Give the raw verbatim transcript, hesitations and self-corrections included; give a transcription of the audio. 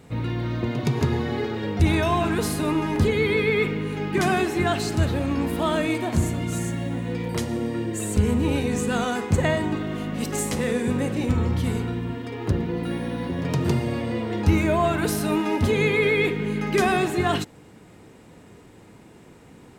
Diyorsun ki gözyaşların faydasız. Seni zaten hiç sevmedim ki. Diyorsun ki gözyaş